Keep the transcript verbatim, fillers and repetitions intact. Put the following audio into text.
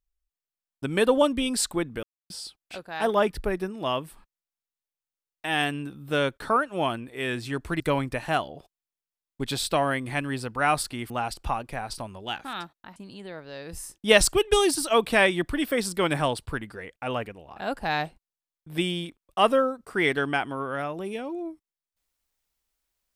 The middle one being Squidbillies. Okay. I liked, but I didn't love. And the current one is You're Pretty Going to Hell, which is starring Henry Zebrowski, last podcast on the left. Huh. I haven't seen either of those. Yeah, Squidbillies is okay. Your Pretty Faces Going to Hell is pretty great. I like it a lot. Okay. The other creator, Matt Morello,